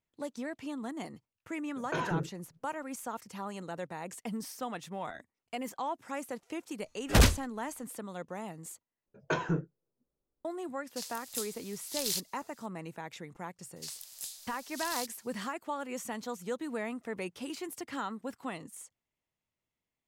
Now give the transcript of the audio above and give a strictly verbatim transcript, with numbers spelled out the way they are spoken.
Like European linen, premium luggage options, buttery soft Italian leather bags, and so much more. And is all priced at fifty to eighty percent less than similar brands. Only works with factories that use safe and ethical manufacturing practices. Pack your bags with high-quality essentials you'll be wearing for vacations to come with Quince.